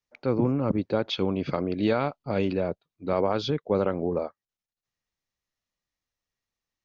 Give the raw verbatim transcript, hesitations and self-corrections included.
Es tracta d'un habitatge unifamiliar aïllat, de base quadrangular.